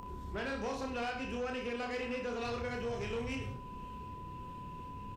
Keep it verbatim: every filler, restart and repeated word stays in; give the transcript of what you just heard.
मैंने बहुत समझाया कि जुआ नहीं खेलना, कहीं नहीं दस लाख रुपए का जुआ खेलूंगी।